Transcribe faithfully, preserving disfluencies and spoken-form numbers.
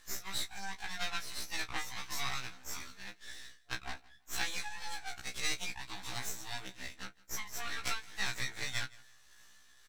その思考を友達してる感覚はあるんですよね。なんか、採用の目的でいいことを話すぞみたいな、そ, そういう感じでは全然や